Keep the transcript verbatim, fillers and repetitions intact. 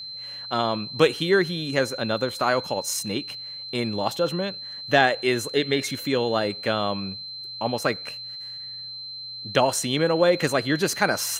Um, but here he has another style called Snake in Lost Judgment that is, it makes you feel like um, almost like Dhalsim in a way, because like you're just kind of